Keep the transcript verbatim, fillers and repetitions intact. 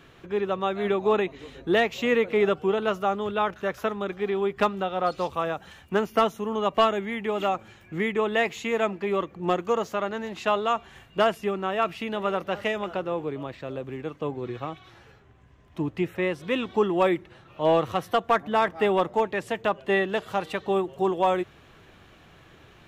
गरी द मा वीडियो गोरे like share कई द पूरा लसदानो लाट ते अक्सर मरगरी वही कम दगरा तो खाया नन स्ता सुरुनो द पार वीडियो दा वीडियो लाइक शेयर हम कई और मरगरो सर नन इंशाल्लाह दस यो नायाब शीना बदर त खेमा कदा गोरी माशाल्लाह ब्रीडर तो गोरी हां तूती फेस बिल्कुल वाइट और खस्ता पट लाट ते वर्कआउट सेटअप ते लख खर्च को कुल गवाड़ी